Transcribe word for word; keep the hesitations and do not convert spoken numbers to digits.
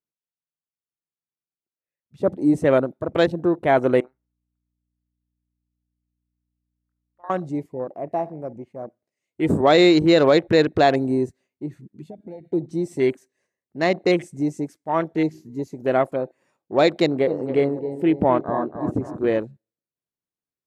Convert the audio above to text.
Bishop e seven, preparation to castling. Pawn g four, attacking the bishop. If y here white player planning is, if bishop played to g six, knight takes g six, pawn takes g six, thereafter white can get gain free pawn on e six square.